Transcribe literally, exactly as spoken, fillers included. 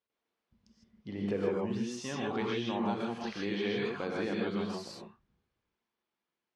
Il est alors musicien au régiment d'infanterie légère basé à Besançon.